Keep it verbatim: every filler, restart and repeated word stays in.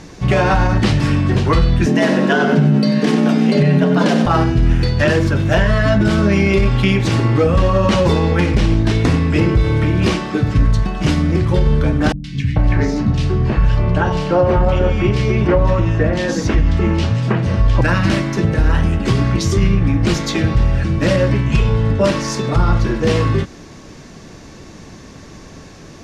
God, the work is never done. I'm here to find a pot as the family keeps growing. Maybe the fruit in the coconut tree. That's gonna be your seventy. Night to night, we'll be singing this tune. Never eat what's after them.